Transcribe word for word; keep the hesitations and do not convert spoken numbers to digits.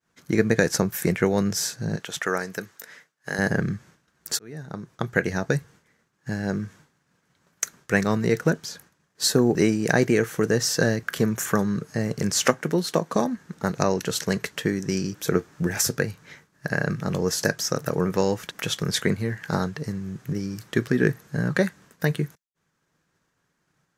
you can pick out some fainter ones uh, just around them. Um, so yeah, I'm, I'm pretty happy. Um, bring on the Eclipse. So the idea for this uh, came from uh, Instructables dot com, and I'll just link to the sort of recipe um, and all the steps that, that were involved just on the screen here and in the doobly-doo. Uh, okay, thank you.